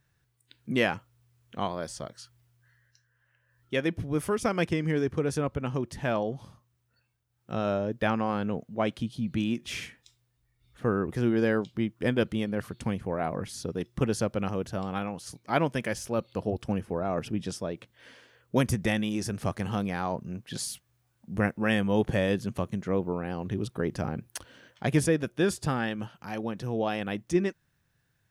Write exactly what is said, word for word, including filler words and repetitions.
Yeah. Oh, that sucks. Yeah, they the first time I came here, they put us up in a hotel uh, down on Waikiki Beach for because we were there. We ended up being there for twenty-four hours, so they put us up in a hotel, and I don't I don't think I slept the whole twenty-four hours. We just like went to Denny's and fucking hung out and just ran mopeds and fucking drove around. It was a great time. I can say that this time I went to Hawaii and I didn't